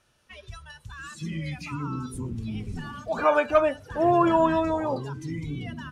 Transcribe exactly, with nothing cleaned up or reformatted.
我靠，没看没！哦呦呦呦呦！